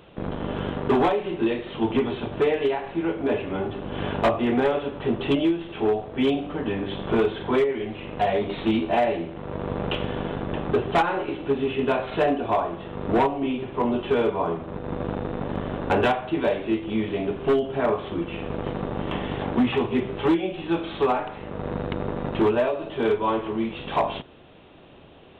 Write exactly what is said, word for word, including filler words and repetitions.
The weighted lists will give us a fairly accurate measurement of the amount of continuous torque being produced per square inch A C A. The fan is positioned at centre height, one metre from the turbine, and activated using the full power switch. We shall give three inches of slack to allow the turbine to reach top speed.